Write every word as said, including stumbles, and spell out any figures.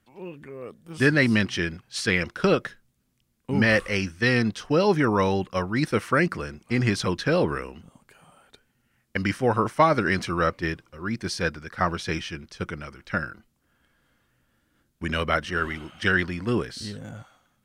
Oh, God. This then is... they mention Sam Cooke Oof. met a then twelve-year-old Aretha Franklin in his hotel room. Oh, God. And before her father interrupted, Aretha said that the conversation took another turn. We know about Jerry Jerry Lee Lewis. Yeah.